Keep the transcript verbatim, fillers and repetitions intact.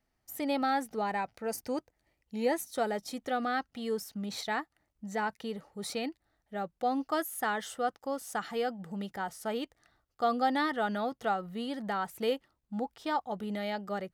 सिनेमाजद्वारा प्रस्तुत, यस चलचित्रमा पीयूष मिश्रा, जाकिर हुसेन र पङ्कज सारस्वतको सहायक भूमिकासहित कङ्गना रनौत र वीर दासले मुख्य अभिनय गरेका